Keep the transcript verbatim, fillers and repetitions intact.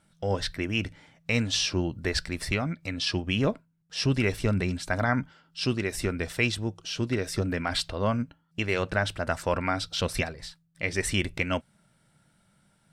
o escribir en su descripción, en su bio, su dirección de Instagram, su dirección de Facebook, su dirección de Mastodon y de otras plataformas sociales. Es decir, que no